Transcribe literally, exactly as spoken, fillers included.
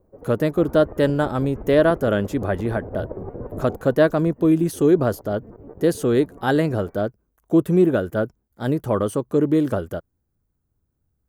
खतें करतात तेन्ना आमी तेरा तरांची भाजी हाडटात. खतखत्याक आमी पयलीं सोय भाजतात, ते सोयेक आलें घालतात, कोथमीर घालतात, आनी थोडोसो करबेल घालतात.